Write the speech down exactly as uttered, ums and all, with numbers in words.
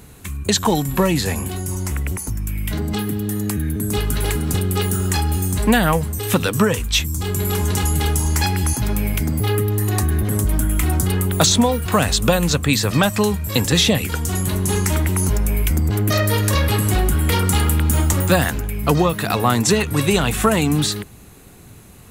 is called brazing. Now for the bridge. A small press bends a piece of metal into shape. Then, a worker aligns it with the I-frames